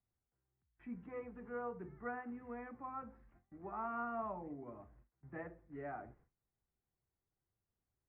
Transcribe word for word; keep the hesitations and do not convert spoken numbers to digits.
She gave the girl the brand new AirPods? Wow! That's, yeah.